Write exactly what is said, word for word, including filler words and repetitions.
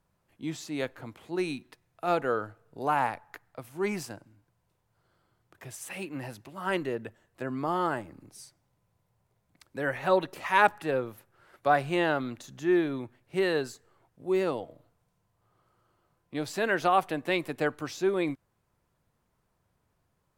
you see a complete, utter lack of reason. Because Satan has blinded their minds. They're held captive by him to do his will. You know, sinners often think that they're pursuing